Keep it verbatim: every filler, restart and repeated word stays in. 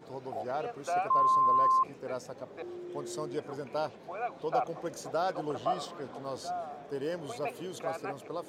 rodoviário, por isso o secretário Sandro Alex aqui terá essa condição de apresentar toda a complexidade logística que nós teremos, os desafios que nós teremos pela frente.